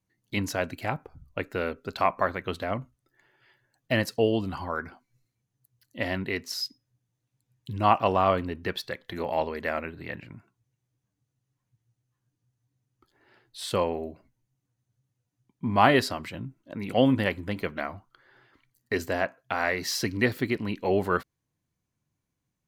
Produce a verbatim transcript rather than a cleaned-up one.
inside the cap, like the, the top part that goes down. And it's old and hard. And it's not allowing the dipstick to go all the way down into the engine. So my assumption, and the only thing I can think of now, is that I significantly over